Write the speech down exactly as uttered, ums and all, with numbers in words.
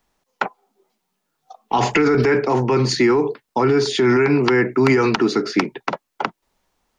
After the death of Bunseo, all his children were too young to succeed.